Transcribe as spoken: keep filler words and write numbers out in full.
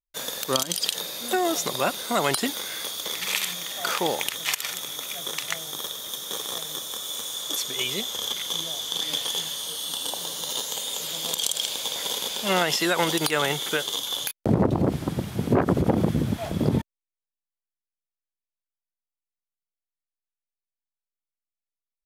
Right. Oh, that's not bad. That went in. Cool. That's a bit easy. Ah, you see, that one didn't go in, but...